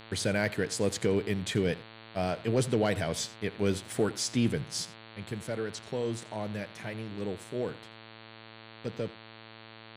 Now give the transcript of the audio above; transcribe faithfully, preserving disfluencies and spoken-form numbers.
percent accurate, so let's go into it. Uh, it wasn't the White House. It was Fort Stevens, and Confederates closed on that tiny little fort. But the